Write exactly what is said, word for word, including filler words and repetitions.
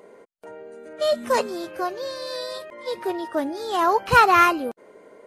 Nico, Nico, Ni. Nico, Nico, Ni é o caralho.